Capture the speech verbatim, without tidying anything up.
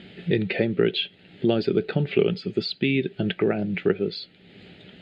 in Cambridge, lies at the confluence of the Speed and Grand rivers.